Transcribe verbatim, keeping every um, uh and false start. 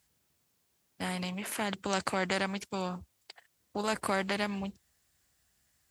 Ai, nem me fale, pular corda era muito boa. Pular corda era muito.